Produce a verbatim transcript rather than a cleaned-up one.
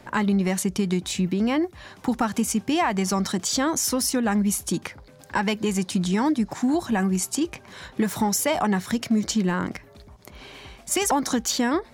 à l'Université de Tübingen pour participer à des entretiens sociolinguistiques avec des étudiants du cours linguistique « Le français en Afrique multilingue ». Ces entretiens